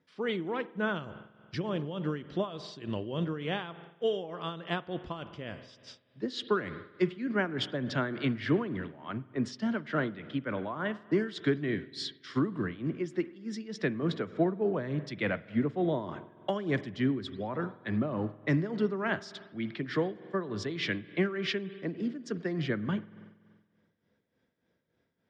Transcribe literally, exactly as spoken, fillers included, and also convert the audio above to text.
Free right now. Join Wondery Plus in the Wondery app or on Apple Podcasts. This spring, if you'd rather spend time enjoying your lawn instead of trying to keep it alive, there's good news. TruGreen is the easiest and most affordable way to get a beautiful lawn. All you have to do is water and mow, and they'll do the rest. Weed control, fertilization, aeration, and even some things you might